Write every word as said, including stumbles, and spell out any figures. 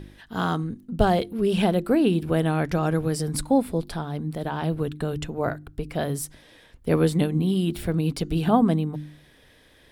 Um, but we had agreed when our daughter was in school full time that I would go to work because there was no need for me to be home anymore.